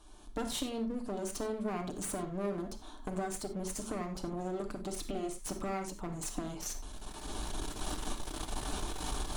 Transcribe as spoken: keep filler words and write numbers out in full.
Both she and Nicholas turned round at the same moment, and there stood Mister Thornton with a look of displeased surprise upon his face.